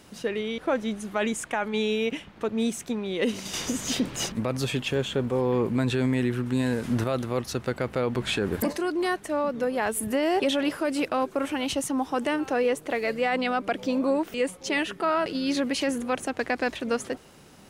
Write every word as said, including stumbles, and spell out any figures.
Musieli chodzić z walizkami podmiejskimi jeździć. Bardzo się cieszę, bo będziemy mieli w Lublinie dwa dworce P K P obok siebie. Utrudnia to dojazdy. Jeżeli chodzi o poruszanie się samochodem, to jest tragedia, nie ma parkingów, jest ciężko i żeby się z dworca P K P przedostać.